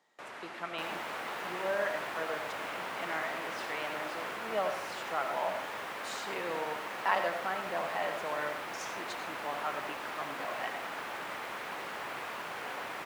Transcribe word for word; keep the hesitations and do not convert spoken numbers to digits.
becoming fewer and further between in our industry, and there's a real struggle to either find billheads or teach people how to become billheads.